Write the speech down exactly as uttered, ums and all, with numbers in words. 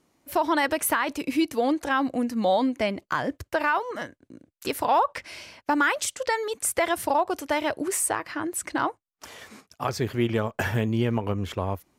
Vorhin eben gesagt, heute Wohntraum und morgen dann Albtraum. Die Frage, was meinst du denn mit dieser Frage oder dieser Aussage, Hans, genau? Also ich will ja niemandem Schlaf